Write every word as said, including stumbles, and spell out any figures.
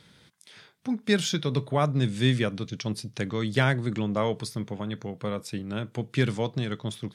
Punkt pierwszy to dokładny wywiad dotyczący tego, jak wyglądało postępowanie pooperacyjne po pierwotnej rekonstrukcji